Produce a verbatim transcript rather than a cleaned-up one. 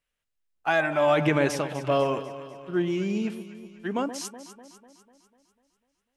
I don't know. I give myself about three, three months.